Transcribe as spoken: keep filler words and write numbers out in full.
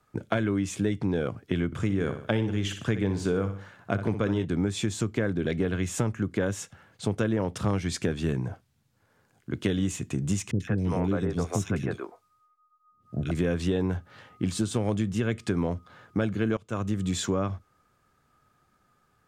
Alois Leitner et le prieur Heinrich Pregenzer, accompagnés de Monsieur Sokal de la galerie Saint-Lucas, sont allés en train jusqu'à Vienne. Le calice était discrètement emballé dans un sac à dos. Arrivés à Vienne, ils se sont rendus directement, malgré l'heure tardive du soir,